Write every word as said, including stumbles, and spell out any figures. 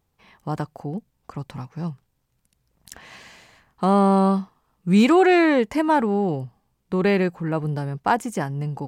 와닿고 그렇더라고요. 어, 위로를 테마로 노래를 골라본다면 빠지지 않는 곡